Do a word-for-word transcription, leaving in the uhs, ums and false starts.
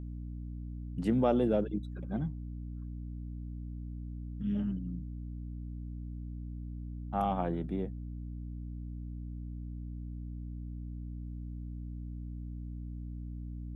Gym वाले ज्यादा use करते हैं ना। हम्म। हाँ हाँ, ये भी है।